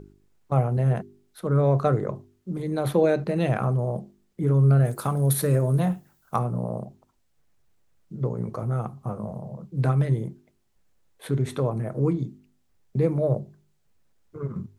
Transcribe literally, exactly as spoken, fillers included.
だからね、それはわかるよ。みんなそうやってね、あの、いろんなね、可能性をね、あの、どういうのかな、あの、ダメにする人はね、多い。でも、うん、